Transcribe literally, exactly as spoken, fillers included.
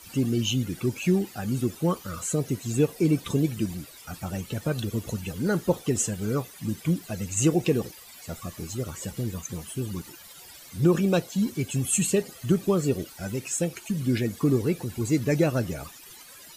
T Meiji de Tokyo a mis au point un synthétiseur électronique de goût, appareil capable de reproduire n'importe quelle saveur, le tout avec zéro calorie. Ça fera plaisir à certaines influenceuses beauté. Norimaki est une sucette deux point zéro avec cinq tubes de gel coloré composés d'agar-agar.